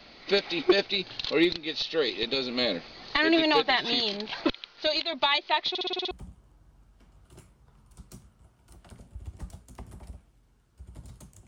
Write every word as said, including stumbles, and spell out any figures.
fifty fifty, or you can get straight. It doesn't matter. I don't even know what that means. So either bisexual...